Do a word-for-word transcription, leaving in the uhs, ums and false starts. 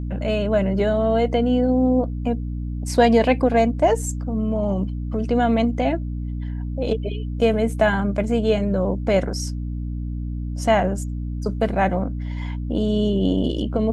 Eh, bueno, yo he tenido eh, sueños recurrentes como últimamente eh, que me están persiguiendo perros. O sea, es súper raro. Y, y como